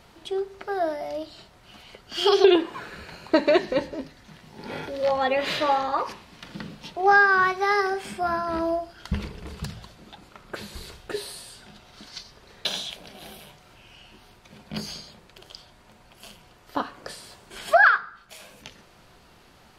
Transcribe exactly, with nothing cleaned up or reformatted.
Dubai. Waterfall. Waterfall. Fox. Fox.